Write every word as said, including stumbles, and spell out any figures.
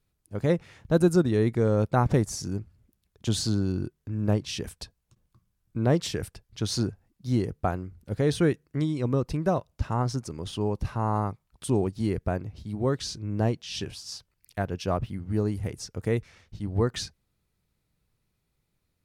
OK， 那在这里有一个搭配词，就是 night shift。night shift 就是夜班。OK， 所以你有没有听到他是怎么说？他做夜班 ，He works night shifts at a job he really hates. OK， He works